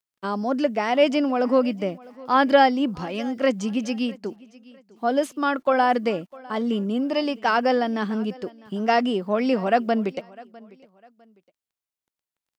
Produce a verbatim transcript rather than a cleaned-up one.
ನಾ ಮೊದ್ಲ್ ಗ್ಯಾರೇಜಿನ್ ಒಳಗ್ಹೋಗಿದ್ದೆ ಆದ್ರ ಅಲ್ಲಿ ಭಯಂಕ್ರ ಜಿಗಿಜಿಗಿ ಇತ್ತು, ಹೊಲಸ್ ಮಾಡ್ಕೊಳಾರ್ದೆ ಅಲ್ಲಿ ನಿಂದ್ರಲಿಕ್ ಆಗಲ್ಲನ್ನ ಹಂಗಿತ್ತು ಹಿಂಗಾಗಿ ಹೊಳ್ಳಿ ಹೊರಗ್ ಬಂದ್ಬಿಟ್ಟೆ.